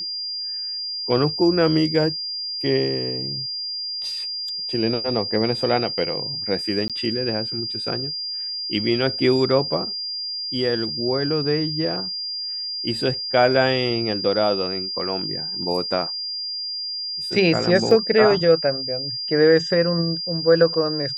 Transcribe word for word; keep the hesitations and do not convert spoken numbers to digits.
Conozco una amiga que, chilena no, que es venezolana, pero reside en Chile desde hace muchos años y vino aquí a Europa y el vuelo de ella hizo escala en El Dorado, en Colombia, en Bogotá. Hizo Sí, escala sí, en eso creo Bogotá. yo también, que debe ser un, un vuelo con